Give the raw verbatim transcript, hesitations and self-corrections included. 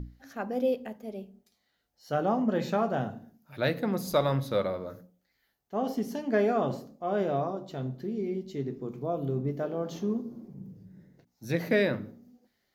خبرې اترې. سلام رشاده. علیکم السلام ساراوه. تاسې څنګه یاست؟ آیا چمتو یې چې د فوټبال لوبې ته لاړ شو؟ زه ښه یم.